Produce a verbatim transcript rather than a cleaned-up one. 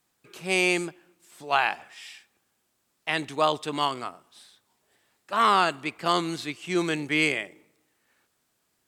became flesh and dwelt among us. God becomes a human being.